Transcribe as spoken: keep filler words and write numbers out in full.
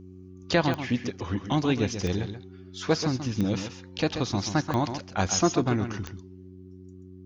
quarante-huit rue André Gastel, soixante-dix-neuf, quatre cent cinquante à Saint-Aubin-le-Cloud